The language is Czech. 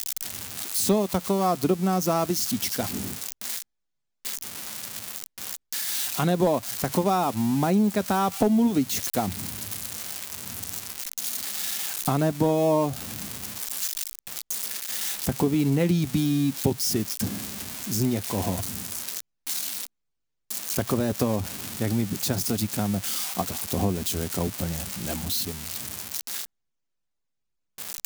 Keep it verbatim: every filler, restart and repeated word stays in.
Co taková drobná závistička? A nebo taková malinkatá pomluvička? A nebo takový nelíbý pocit z někoho? Takové to, jak my často říkáme, a tak tohohle člověka úplně nemusím.